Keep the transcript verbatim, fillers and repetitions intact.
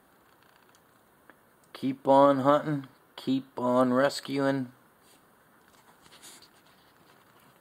Keep on hunting, keep on rescuing.